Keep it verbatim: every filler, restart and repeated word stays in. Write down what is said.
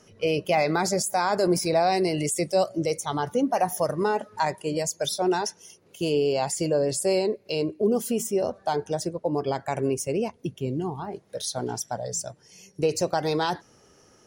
eh, que además está domiciliada en el distrito de Chamartín para formar a aquellas personas que así lo deseen en un oficio tan clásico como la carnicería y que no hay personas para eso. De hecho, Carnemat